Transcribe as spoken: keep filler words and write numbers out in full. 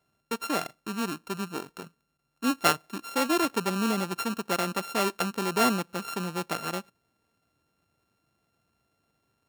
e cioè il diritto di voto. Infatti, se è vero che dal millenovecentoquarantasei anche le donne possono votare,